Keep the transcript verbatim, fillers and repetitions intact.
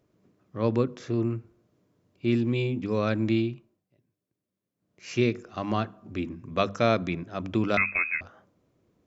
Robert Soon, Hilmi Johandi, Shaikh Ahmad Bin Bakar Bin Abdullah Jabbar